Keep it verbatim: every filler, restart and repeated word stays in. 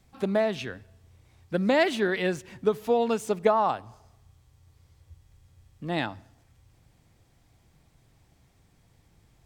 the measure. The measure is the fullness of God. Now,